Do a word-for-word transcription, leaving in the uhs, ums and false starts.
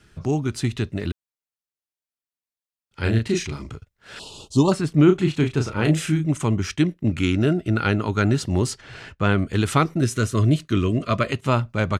vorgezüchteten eine Tischlampe. Sowas ist möglich durch das Einfügen von bestimmten Genen in einen Organismus. Beim Elefanten ist das noch nicht gelungen, aber etwa bei Bakterien